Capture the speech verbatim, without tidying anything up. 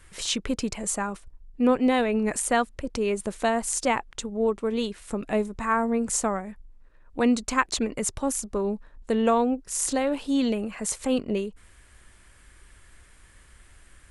She pitied herself, not knowing that self-pity is the first step toward relief from overpowering sorrow. When detachment is possible, the long, slow healing has faintly